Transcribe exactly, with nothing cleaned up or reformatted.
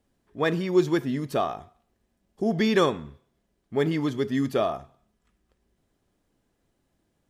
when he was with Utah? Who beat him when he was with Utah?